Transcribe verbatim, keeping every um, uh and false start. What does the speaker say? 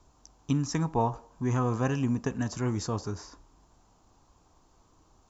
In Singapore, we have very limited natural resources.